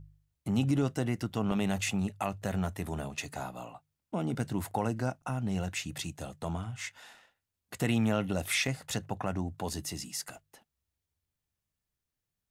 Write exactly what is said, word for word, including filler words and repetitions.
Nikdo tedy tuto nominační alternativu neočekával. Ani Petrův kolega a nejlepší přítel Tomáš, který měl dle všech předpokladů pozici získat.